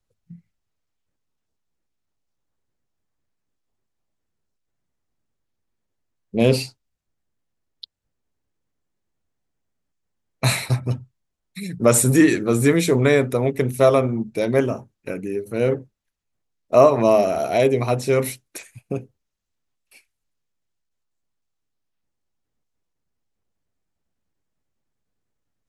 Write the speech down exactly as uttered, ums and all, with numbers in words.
ماشي. بس دي بس دي مش أمنية، انت ممكن فعلا تعملها يعني، فاهم؟ اه، ما عادي، ما حدش يرفض.